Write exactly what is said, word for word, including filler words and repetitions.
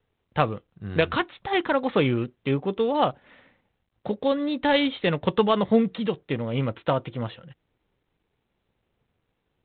多分。だから勝ちたいからこそ言うっていうことは、ここに対しての言葉の本気度っていうのが今伝わってきましたよね。